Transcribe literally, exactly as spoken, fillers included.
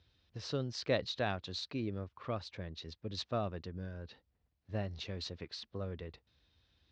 The son sketched out a scheme of cross trenches, but his father demurred. Then Joseph exploded.